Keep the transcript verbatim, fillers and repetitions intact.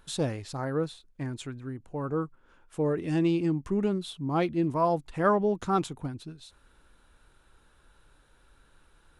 say, Cyrus," answered the reporter, "for any imprudence might involve terrible consequences."